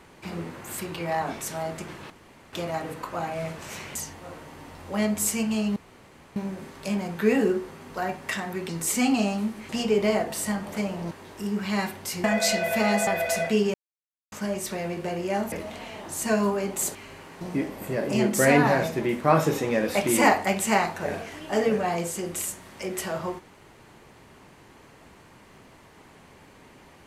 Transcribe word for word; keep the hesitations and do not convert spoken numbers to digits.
and figure out, so I had to get out of choir. When singing in a group, like congregant singing, beat it up, something you have to function fast enough to be in a place where everybody else is. So it's you, yeah, your inside. Brain has to be processing at a speed. Exa exactly. Yeah. Otherwise, it's it's a whole